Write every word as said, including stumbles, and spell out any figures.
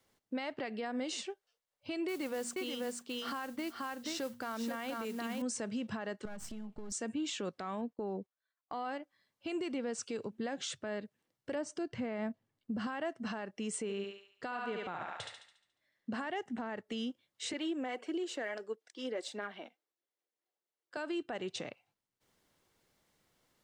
मैं प्रज्ञा मिश्र हिंदी दिवस की दिवस की हार्दिक हार्दिक शुभकामनाएं देती हूँ सभी भारतवासियों को, सभी श्रोताओं को। और हिंदी दिवस के उपलक्ष्य पर प्रस्तुत है भारत भारती से काव्य पाठ। भारत भारती श्री मैथिली शरण गुप्त की रचना है। कवि परिचय।